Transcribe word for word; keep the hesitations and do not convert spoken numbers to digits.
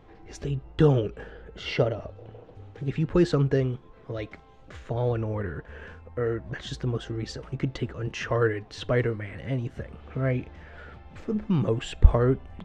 is they don't shut up. Like, if you play something like Fallen Order, or that's just the most recent one, you could take Uncharted, Spider-Man, anything, right? For the most part,